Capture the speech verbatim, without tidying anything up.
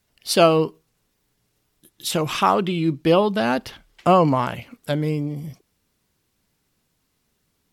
So, so how do you build that? Oh my, I mean,